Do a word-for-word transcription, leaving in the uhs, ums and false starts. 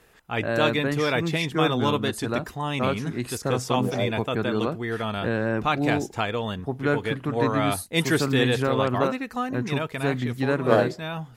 I dug into it. I changed mine a little bit to declining, just because softening, I thought that looked weird on a podcast title, and people get more uh, interested if they're like, are they declining? You know, can I actually afford these now?